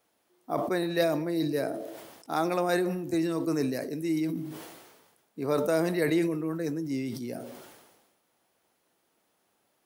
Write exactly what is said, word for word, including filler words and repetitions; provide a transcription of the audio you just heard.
അപ്പനില്ല, അമ്മയില്ല, ആങ്ങളമാരും തിരിഞ്ഞു നോക്കുന്നില്ല. എന്തു ചെയ്യും? ഈ ഭർത്താവിൻ്റെ അടിയും കൊണ്ടുകൊണ്ട് എന്നും ജീവിക്കുക.